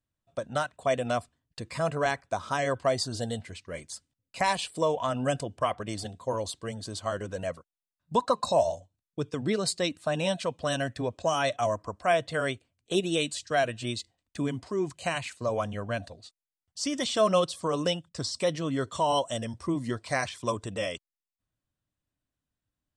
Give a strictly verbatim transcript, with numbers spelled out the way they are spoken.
but not quite enough to counteract the higher prices and interest rates. Cash flow on rental properties in Coral Springs is harder than ever. Book a call with the Real Estate Financial Planner to apply our proprietary eighty-eight strategies to improve cash flow on your rentals. See the show notes for a link to schedule your call and improve your cash flow today.